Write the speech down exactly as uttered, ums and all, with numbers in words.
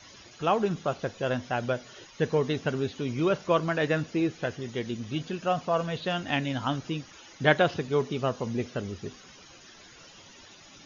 cloud infrastructure and cyber security service to U S government agencies, facilitating digital transformation and enhancing data security for public services.